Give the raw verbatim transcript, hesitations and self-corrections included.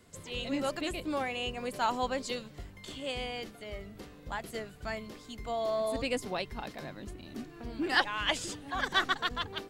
We woke up this morning and we saw a whole bunch of kids and lots of fun people. It's the biggest white cock I've ever seen. Oh my gosh.